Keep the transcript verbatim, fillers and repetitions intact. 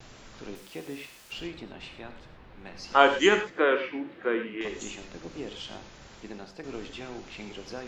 której kiedyś przyjdzie na świat Mesjasz. A dziecka szóstka jest. Od dziesiątego wiersza jedenastego rozdziału Księgi Rodzaju